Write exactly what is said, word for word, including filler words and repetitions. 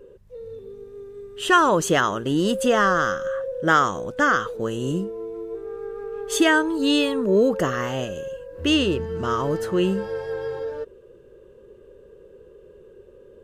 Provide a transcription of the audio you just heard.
少小离家老大回，乡音无改鬓毛衰。